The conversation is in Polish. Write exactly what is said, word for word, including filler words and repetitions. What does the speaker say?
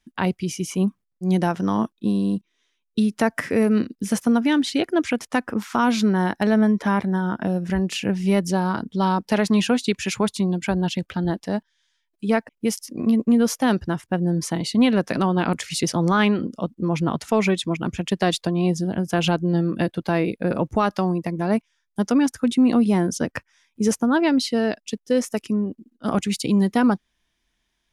I P C C niedawno i, i tak um, zastanawiałam się, jak na przykład tak ważna, elementarna wręcz wiedza dla teraźniejszości i przyszłości na przykład naszej planety, jak jest nie, niedostępna w pewnym sensie. Nie dlatego, no ona oczywiście jest online, o, można otworzyć, można przeczytać, to nie jest za żadnym tutaj opłatą i tak dalej. Natomiast chodzi mi o język i zastanawiam się, czy ty z takim, no oczywiście inny temat,